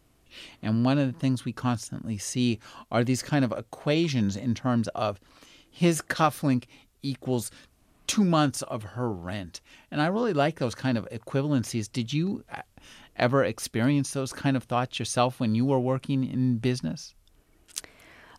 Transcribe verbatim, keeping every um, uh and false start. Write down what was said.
And one of the things we constantly see are these kind of equations in terms of his cufflink equals two months of her rent. And I really like those kind of equivalencies. Did you ever experience those kind of thoughts yourself when you were working in business?